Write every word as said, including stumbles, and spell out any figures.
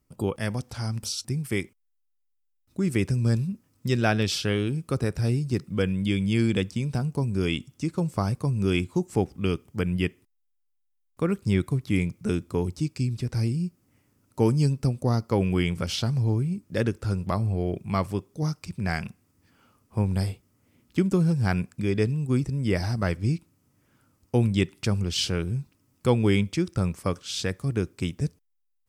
của Epoch Times tiếng Việt. Quý vị thân mến, nhìn lại lịch sử có thể thấy dịch bệnh dường như đã chiến thắng con người, chứ không phải con người khuất phục được bệnh dịch. Có rất nhiều câu chuyện từ cổ chí kim cho thấy cổ nhân thông qua cầu nguyện và sám hối đã được thần bảo hộ mà vượt qua kiếp nạn. Hôm nay, chúng tôi hân hạnh gửi đến quý thính giả bài viết Ôn dịch trong lịch sử, cầu nguyện trước thần Phật sẽ có được kỳ tích.